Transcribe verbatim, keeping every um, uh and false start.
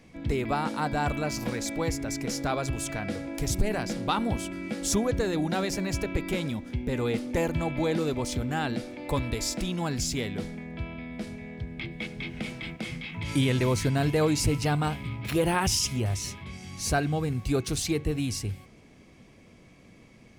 te va a dar las respuestas que estabas buscando. ¿Qué esperas? ¡Vamos! Súbete de una vez en este pequeño pero eterno vuelo devocional con destino al cielo. Y el devocional de hoy se llama Gracias. Salmo veintiocho, siete dice: